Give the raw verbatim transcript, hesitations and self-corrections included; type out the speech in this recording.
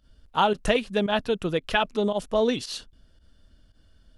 I'll take the matter to the captain of police.